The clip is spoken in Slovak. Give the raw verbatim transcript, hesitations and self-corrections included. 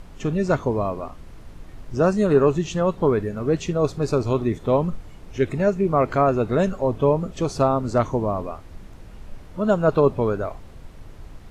čo nezachováva. Zazneli rozličné odpovede, no väčšinou sme sa zhodli v tom, že kňaz by mal kázať len o tom, čo sám zachováva. On nám na to odpovedal: